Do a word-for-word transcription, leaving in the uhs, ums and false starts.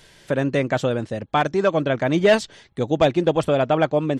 diferente en caso de vencer. Partido contra el Canillas, que ocupa el quinto puesto de la tabla con